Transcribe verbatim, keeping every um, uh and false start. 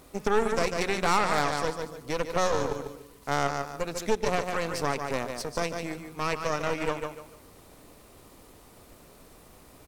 through, they get into our house, they get a code. Uh, but it's good to have friends like that. So thank you, Michael. I know you don't